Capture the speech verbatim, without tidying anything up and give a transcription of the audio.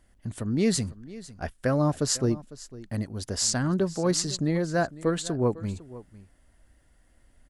and from musing, I fell off asleep, and it was the sound of voices near that first awoke me.